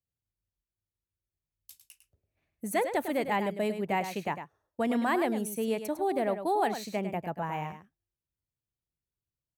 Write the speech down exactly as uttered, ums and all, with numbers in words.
Zan tafi da ɗalibai guda shida, wani malami sai ya taho da ragowar shidan daga baya.